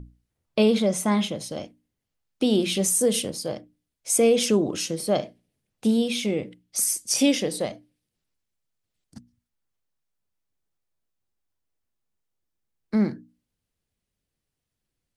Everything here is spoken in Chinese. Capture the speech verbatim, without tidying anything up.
A 是三十岁 ，B 是四十岁 ，C 是五十岁 ，D 是七十岁。嗯。